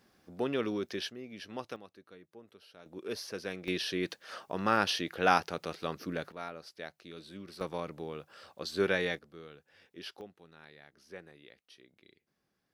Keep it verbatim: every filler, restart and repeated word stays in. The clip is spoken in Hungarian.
bonyolult és mégis matematikai pontosságú összezengését a másik láthatatlan fülek választják ki a zűrzavarból, a zörelyekből, és komponálják zenei egységgé.